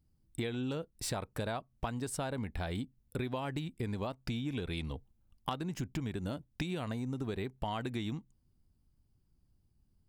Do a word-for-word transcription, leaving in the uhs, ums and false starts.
എള്ള്, ശർക്കര, പഞ്ചസാര മിഠായി, റിവാടി എന്നിവ തീയിലെറിയുന്നു. അതിനു ചുറ്റുമിരുന്ന് തീ അണയുന്നതുവരെ പാടുകയും